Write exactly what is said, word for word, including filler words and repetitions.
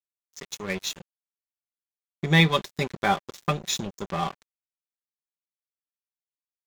situation. We may want to think about the function of the bark.